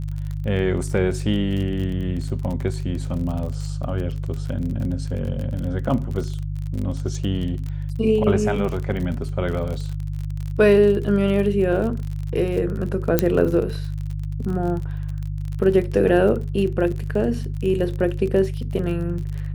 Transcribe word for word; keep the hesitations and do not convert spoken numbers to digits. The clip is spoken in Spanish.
Eh, ustedes sí, supongo que sí son más abiertos en, en ese, en ese campo. Pues no sé si cuáles sean Sí, los requerimientos para graduarse. pues en mi universidad eh, me tocó hacer las dos, como proyecto de grado y prácticas, y las prácticas que tienen